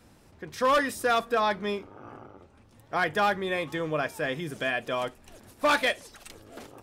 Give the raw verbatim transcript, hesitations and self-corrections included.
Control yourself, dog meat. Alright, dog meat ain't doing what I say. He's a bad dog. Fuck it!